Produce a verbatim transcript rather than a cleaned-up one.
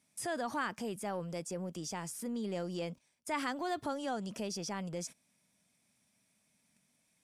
测的话可以在我们的节目底下私密留言。在韩国的朋友，你可以写下你的